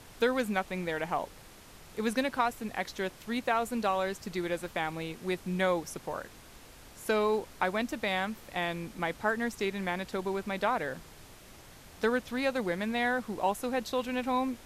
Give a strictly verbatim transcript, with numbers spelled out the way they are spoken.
there was nothing there to help. It was going to cost an extra three thousand dollars to do it as a family with no support. So I went to Banff, and my partner stayed in Manitoba with my daughter. There were three other women there who also had children at home,